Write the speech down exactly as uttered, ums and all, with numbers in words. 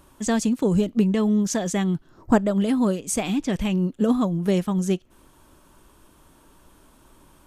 do chính phủ huyện Bình Đông sợ rằng hoạt động lễ hội sẽ trở thành lỗ hổng về phòng dịch.